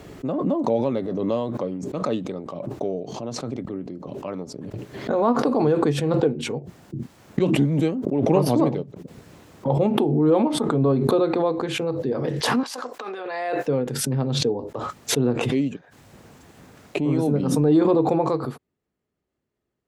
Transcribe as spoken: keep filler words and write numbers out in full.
な, なんかわかんないけど仲いい仲いいってなんかこう話しかけてくるというかあれなんですよね。ワークとかもよく一緒になってるんでしょ？いや全然俺これは初めてやったあ、本当俺山下くんと一回だけワーク一緒になっていやめっちゃ話したかったんだよねって言われて普通に話して終わった。それだけ。いいじゃん。金曜日なんかそんな言うほど細かく